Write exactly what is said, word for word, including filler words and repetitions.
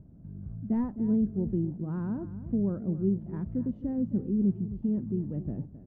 That link will be live for a week after the show, so even if you can't be with us